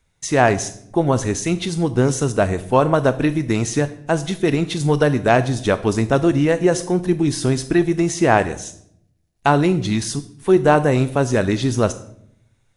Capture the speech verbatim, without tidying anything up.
como as recentes mudanças da reforma da Previdência, as diferentes modalidades de aposentadoria e as contribuições previdenciárias. Além disso, foi dada ênfase à legislação